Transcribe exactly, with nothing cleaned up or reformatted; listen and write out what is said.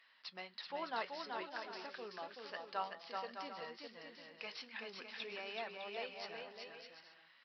meant four nights four nights for several months at dances and dinners, getting home at three a.m. or later.